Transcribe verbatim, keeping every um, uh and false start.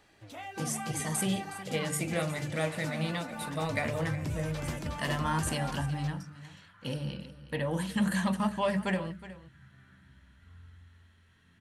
Es, es así, el ciclo menstrual femenino, supongo que algunas mujeres les afectará más y a otras menos. Eh, pero bueno, capaz podés preguntar.